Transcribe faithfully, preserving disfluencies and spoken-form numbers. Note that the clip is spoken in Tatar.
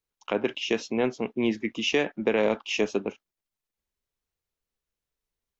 Кадер кичәсеннән соң иң изге кичә Бәраәт кичәседер.